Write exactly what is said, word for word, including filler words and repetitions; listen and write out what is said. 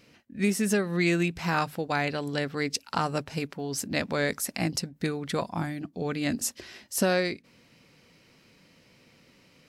This is a really powerful way to leverage other people's networks and to build your own audience. So